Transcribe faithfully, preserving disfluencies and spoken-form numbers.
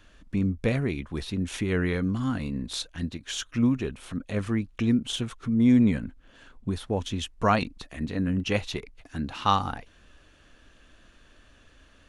been buried with inferior minds and excluded from every glimpse of communion with what is bright and energetic and high.